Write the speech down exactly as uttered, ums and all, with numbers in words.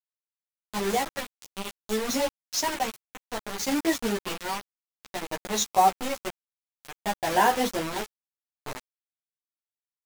Al llarg del museu s'han vetllat quatre-centes vint-i-nou trenta-tres còpies del català des del nou.